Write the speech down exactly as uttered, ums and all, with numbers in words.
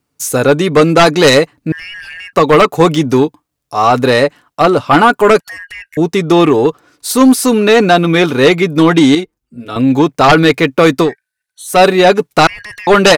ಸರದಿ ಬಂದಾಗ್ಲೇ ತಗೊಳಕ್ ಹೋಗಿದ್ದು, ಆದ್ರೆ ಅಲ್ಲ್ ಹಣ ಕೊಡಕ್ ಕೂತಿದ್ದೋರು ಸುಮ್ ಸುಮ್ನೆ ನನ್ ಮೇಲ್ ರೇಗಿದ್ ನೋಡಿ ನಂಗೂ ತಾಳ್ಮೆ ಕೆಟ್ಟೋಯ್ತು. ಸರ್ಯಾಗ್ ತಗೊಂಡೆ.